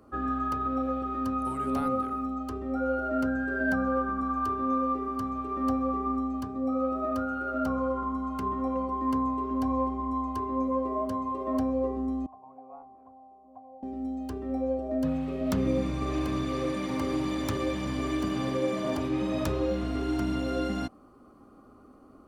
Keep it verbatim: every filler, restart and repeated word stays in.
Auriolander.